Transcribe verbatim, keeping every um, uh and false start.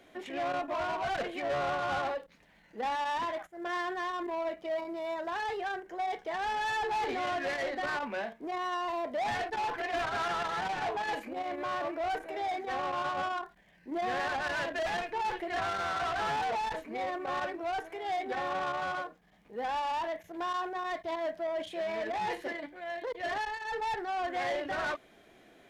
Любов'ю. Зараз мана мучинила, ён кличала, нові дами, не докрялась, не манго скриня, не докрялась, не манго скриня. Зараз мана те сушилась, кличала, нові дами.